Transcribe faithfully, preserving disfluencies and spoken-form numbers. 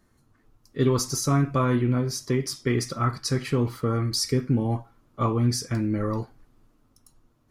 It was designed by United States-based architectural firm Skidmore, Owings and Merrill.